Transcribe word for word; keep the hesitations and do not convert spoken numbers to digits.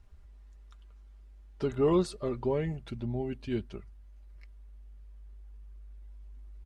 The girls are going to the movie theatre.